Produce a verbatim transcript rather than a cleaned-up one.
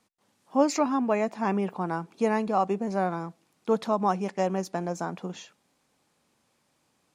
حوض رو هم باید تعمیر کنم. یه رنگ آبی بزنم. دوتا ماهی قرمز بندازم توش.